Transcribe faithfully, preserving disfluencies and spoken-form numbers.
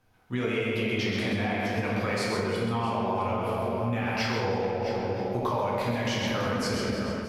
really engage and connect in a place where there's not a lot of natural, we'll call it connection currency.